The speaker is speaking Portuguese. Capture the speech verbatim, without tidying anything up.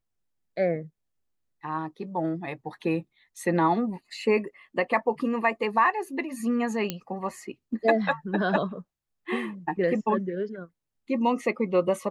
É. Ah, que bom. É porque senão chega, daqui a pouquinho vai ter várias brisinhas aí com você. É, não. Ah, que Graças bom, a Deus, não. que bom que você cuidou da sua